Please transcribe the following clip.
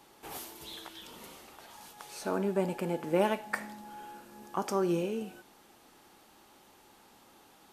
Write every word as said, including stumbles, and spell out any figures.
Zo, nu ben ik in het werkatelier.